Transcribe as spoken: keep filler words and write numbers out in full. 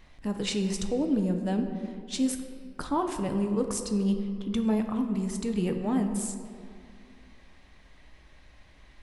Now that she has told me of them, she as confidently looks to me to do my obvious duty at once.